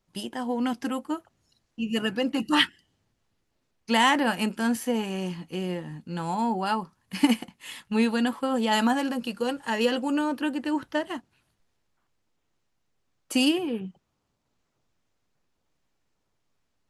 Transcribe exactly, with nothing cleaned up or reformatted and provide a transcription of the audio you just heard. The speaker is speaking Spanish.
pitas o unos trucos y de repente, ¡pah! Claro, entonces, eh, no, wow. Muy buenos juegos. Y además del Donkey Kong, ¿había alguno otro que te gustara? Sí,